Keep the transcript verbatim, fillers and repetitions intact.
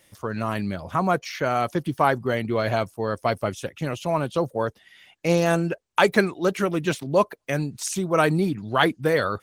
for a nine mil? How much uh, fifty-five grand do I have for a five five six? You know, so on and so forth. And I can literally just look and see what I need right there